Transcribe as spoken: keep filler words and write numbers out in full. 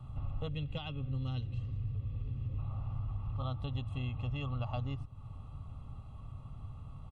ابن كعب بن مالك. طبعا تجد في كثير من الأحاديث